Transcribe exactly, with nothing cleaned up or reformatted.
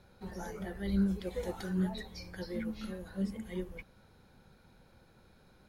mu Rwanda barimo Dr Donald Kaberuka wahoze ayobora